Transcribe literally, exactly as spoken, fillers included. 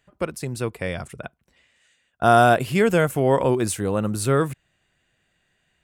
but it seems okay after that. Uh, Hear therefore, O Israel, and observe